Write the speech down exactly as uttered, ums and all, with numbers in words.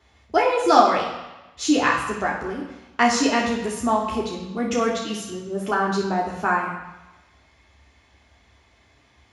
"Where is Laurie?" she asked abruptly, as she entered the small kitchen where George Eastman was lounging by the fire.